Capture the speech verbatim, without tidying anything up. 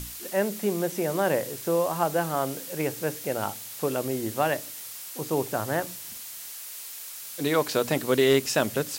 En timme senare så hade han resväskorna fulla med givare och så åkte han hem. Det är också, jag tänker på det exemplet